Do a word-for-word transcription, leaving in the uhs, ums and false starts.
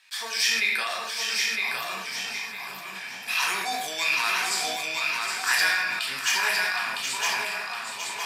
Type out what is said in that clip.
풀어주십니까? 풀어주십니까? 바르고 고운 바르고 고운 가장 김초롱 김초롱